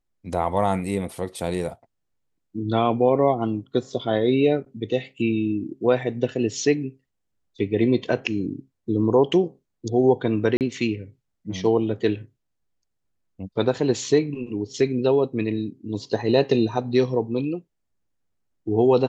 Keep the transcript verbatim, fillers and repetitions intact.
ده عبارة عن ايه؟ ما اتفرجتش عليه، لا. ده عبارة عن قصة حقيقية بتحكي واحد دخل السجن في جريمة قتل لمراته، وهو كان بريء فيها، مش مم. هو اللي قتلها. فدخل السجن، والسجن دوت من المستحيلات اللي حد يهرب منه، وهو